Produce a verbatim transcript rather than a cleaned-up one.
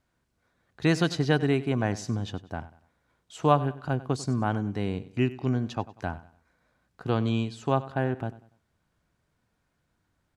그래서 제자들에게 말씀하셨다. 수확할 것은 많은데 일꾼은 적다. 그러니 수확할 밭